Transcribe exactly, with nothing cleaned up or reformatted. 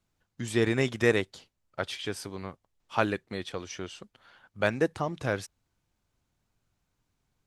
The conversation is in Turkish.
üzerine giderek açıkçası bunu halletmeye çalışıyorsun. Ben de tam tersi.